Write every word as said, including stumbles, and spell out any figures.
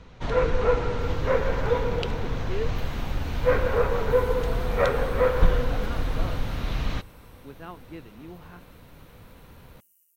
Without giving, you will have